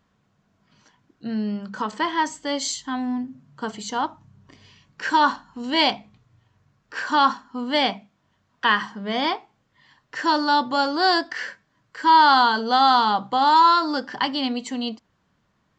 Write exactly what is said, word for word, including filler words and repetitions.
کافه هستش، همون کافی شاپ. kahve kahve قهوه. کلابالک کلابالک. اگه نمیتونید